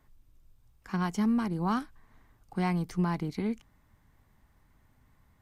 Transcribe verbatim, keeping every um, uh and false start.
강아지 한 마리와 고양이 두 마리를